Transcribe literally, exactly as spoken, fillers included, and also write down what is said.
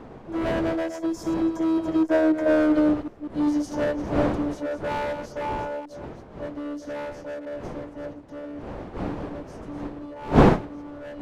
Nonetheless, the C C T V vocoder uses transfer to survive sounds and is also an extra